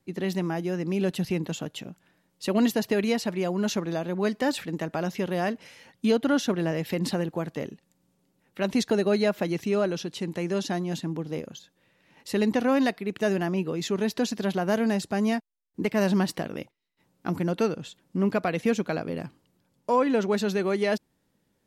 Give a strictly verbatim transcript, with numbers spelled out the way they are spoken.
y tres de mayo de mil ochocientos ocho. Según estas teorías, habría uno sobre las revueltas frente al Palacio Real y otro sobre la defensa del cuartel. Francisco de Goya falleció a los ochenta y dos años en Burdeos. Se le enterró en la cripta de un amigo y sus restos se trasladaron a España décadas más tarde. Aunque no todos, nunca apareció su calavera. Hoy los huesos de Goya